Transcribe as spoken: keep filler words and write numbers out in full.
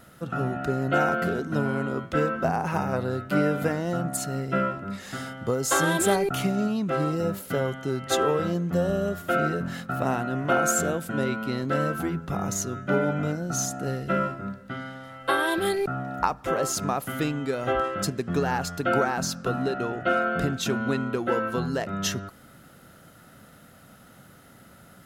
Hoping I could learn a bit about how to give and take, but since I came here, felt the joy and the fear, finding myself making every possible mistake. I press my finger to the glass to grasp a little, pinch a window of electric